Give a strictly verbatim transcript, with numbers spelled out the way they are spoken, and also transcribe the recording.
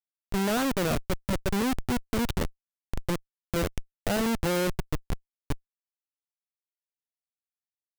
non-directed, but the new intention is one word